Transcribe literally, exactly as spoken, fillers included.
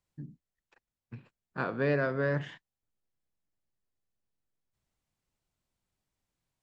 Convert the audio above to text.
A ver, a ver.